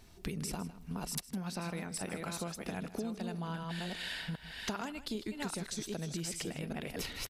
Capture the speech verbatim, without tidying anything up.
Pinsa, oma sarjansa, joka suosittelen kuuntelemaan. Tai ainakin ykkösjaksosta ne disclaimerit.